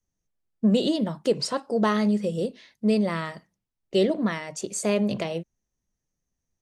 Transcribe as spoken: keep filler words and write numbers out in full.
Mỹ nó kiểm soát Cuba như thế, nên là cái lúc mà chị xem những cái